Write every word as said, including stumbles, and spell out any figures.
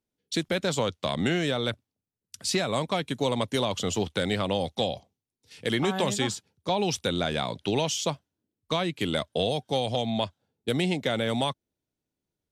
Sitten Pete soittaa myyjälle. Siellä on kaikki kuulemma tilauksen suhteen ihan ok. Eli Aivan. nyt on siis kalusteläjä on tulossa, kaikille ok homma ja mihinkään ei ole mak-